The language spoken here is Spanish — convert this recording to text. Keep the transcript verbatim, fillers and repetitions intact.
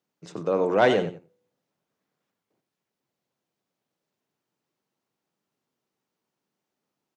el soldado Ryan.